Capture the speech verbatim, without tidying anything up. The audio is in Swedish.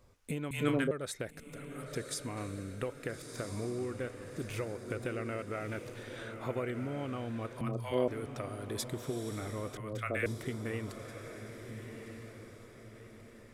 Inom, inom de båda släkterna tycks man dock efter mordet, dråpet eller nödvärnet ha varit måna om att, att avsluta diskussioner och traditioner kring det inte.